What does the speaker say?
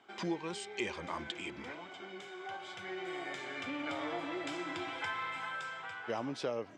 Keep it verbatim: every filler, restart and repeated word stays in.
Pures Ehrenamt eben. Wir haben uns ja